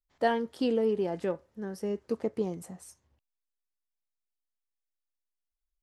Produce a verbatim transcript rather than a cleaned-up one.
tranquilo, diría yo. No sé, ¿tú qué piensas?